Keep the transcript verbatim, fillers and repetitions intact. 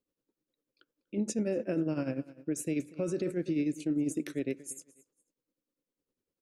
"Intimate and Live" received positive reviews from music critics.